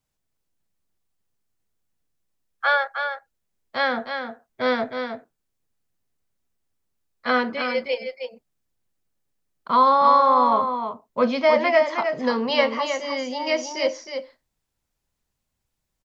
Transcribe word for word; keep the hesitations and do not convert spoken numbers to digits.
嗯嗯嗯嗯嗯嗯，对对对对对。哦，我觉得那个炒冷面它是应该是